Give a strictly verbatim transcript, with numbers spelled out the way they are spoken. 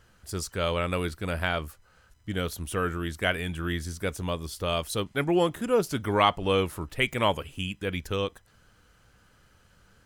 Cisco, and I know he's going to have, you know, some surgery. He's got injuries. He's got some other stuff. So, number one, kudos to Garoppolo for taking all the heat that he took.